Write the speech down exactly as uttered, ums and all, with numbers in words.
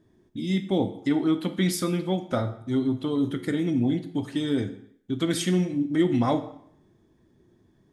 E, pô, eu, eu tô pensando em voltar. Eu, eu tô, eu tô querendo muito porque eu tô me sentindo meio mal